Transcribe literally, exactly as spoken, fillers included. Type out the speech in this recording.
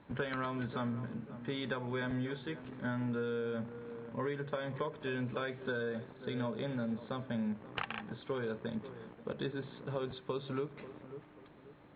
I'm playing around with some P W M music, and uh, my real-time clock didn't like the signal in and something destroyed, I think. But this is how it's supposed to look.